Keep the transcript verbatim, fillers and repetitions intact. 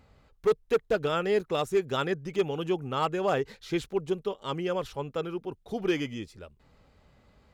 প্রত্যেকটা গানের ক্লাসে গানের দিকে মনোযোগ না দেওয়ায় শেষ পর্যন্ত আমি আমার সন্তানের উপর খুব রেগে গিয়েছিলাম।